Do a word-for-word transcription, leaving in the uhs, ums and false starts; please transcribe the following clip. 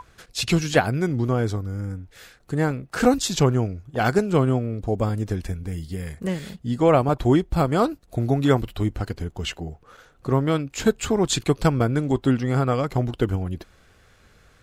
지켜주지 않는 문화에서는 그냥 크런치 전용, 야근 전용 법안이 될 텐데 이게 네. 이걸 아마 도입하면 공공기관부터 도입하게 될 것이고 그러면 최초로 직격탄 맞는 곳들 중에 하나가 경북대 병원이 돼.